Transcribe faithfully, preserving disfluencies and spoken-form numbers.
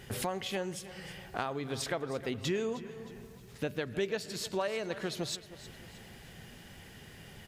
functions. Uh, we've discovered what they do, that their biggest display in the Christmas